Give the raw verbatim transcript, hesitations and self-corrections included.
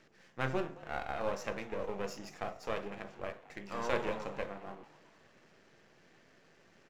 My phone, uh, I was having the overseas card, so I didn't have like three G, oh. so I didn't contact my mom.